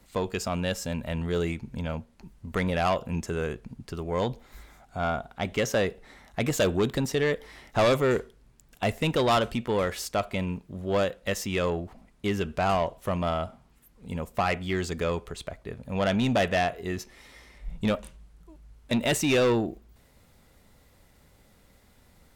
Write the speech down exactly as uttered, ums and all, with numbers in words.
focus on this and, and really, you know, bring it out into the to the world, uh, I guess I I guess I would consider it. However, I think a lot of people are stuck in what S E O is about from a, you know, five years ago perspective. And what I mean by that is, you know, an S E O